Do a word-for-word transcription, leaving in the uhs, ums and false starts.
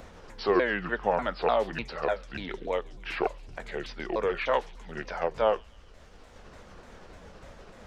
So the requirements are we need to have the workshop. Okay, so the auto shop, we need to have that.